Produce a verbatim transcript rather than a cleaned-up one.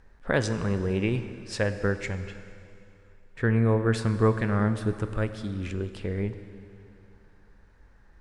"Presently, lady," said Bertrand, turning over some broken arms with the pike he usually carried.